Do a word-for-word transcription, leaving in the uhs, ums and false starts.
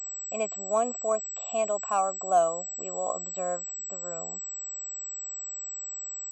In its one-fourth candle power glow, we will observe the room.